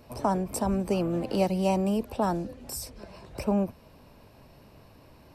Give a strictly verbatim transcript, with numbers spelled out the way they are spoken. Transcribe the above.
Plant am ddim i rieni plant rhwng